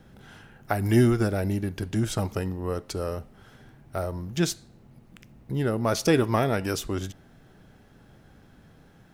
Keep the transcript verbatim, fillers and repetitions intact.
I knew that I needed to do something, but uh, um, just, you know, my state of mind, I guess, was